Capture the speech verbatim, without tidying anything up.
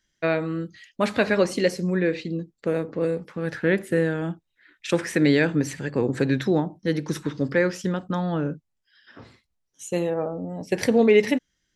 Euh, Moi, je préfère aussi la semoule fine, pour, pour- pour être honnête. c'est, euh, je trouve que c'est meilleur, mais c'est vrai qu'on fait de tout, hein. Il y a du couscous complet aussi maintenant. euh, c'est euh, c'est très bon, mais il est très